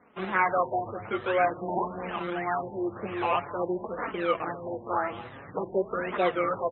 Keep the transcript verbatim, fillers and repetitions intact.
and have a bunch of people like me and anyone who can also be pursued and like look at things that will help